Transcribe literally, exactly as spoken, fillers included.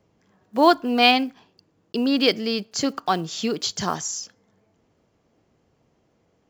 Both men immediately took on huge tasks